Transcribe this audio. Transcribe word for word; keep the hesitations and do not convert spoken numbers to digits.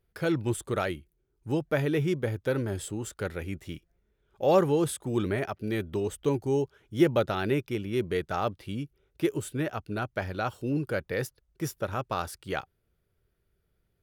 کھل مسکرائی، وہ پہلے ہی بہتر محسوس کر رہی تھی، اور وہ اسکول میں اپنے دوستوں کو یہ بتانے کے لیے بے تاب تھی کہ اس نے اپنا پہلا خون کا ٹیسٹ کس طرح پاس کیا۔